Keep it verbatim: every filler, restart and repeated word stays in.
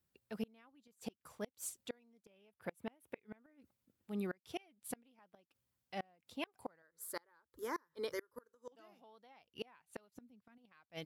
okay, now we just take clips during the day of Christmas. But remember when you were a kid, somebody had like a camcorder set up. Yeah. And it, they recorded the whole the day. The whole day. Yeah. So if something funny happened,